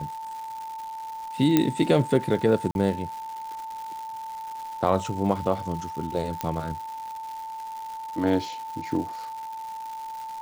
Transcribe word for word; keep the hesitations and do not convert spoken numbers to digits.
في في كام فكرة كده في دماغي. تعال نشوفهم واحدة واحدة ونشوف اللي ينفع معانا. ماشي نشوف.